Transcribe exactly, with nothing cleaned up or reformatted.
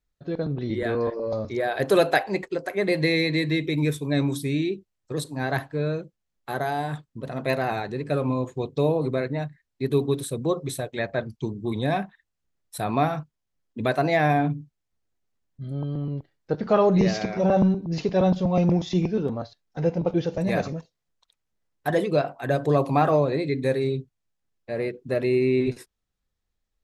Itu ikan Iya, belidok. iya itu letaknya letaknya di, di, di, di pinggir Sungai Musi, terus mengarah ke arah Batang Pera. Jadi kalau mau foto, ibaratnya di tugu tersebut bisa kelihatan tugunya sama jembatannya. Hmm, tapi kalau di Ya, sekitaran di sekitaran Sungai Musi gitu tuh Mas, ada tempat wisatanya nggak sih ya. Mas? Ada juga, ada Pulau Kemarau. Jadi di- dari dari dari